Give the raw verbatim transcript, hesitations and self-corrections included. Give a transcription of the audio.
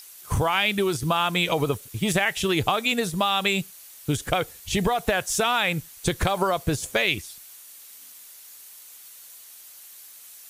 crying to his mommy over the, he's actually hugging his mommy, who's, co- she brought that sign to cover up his face.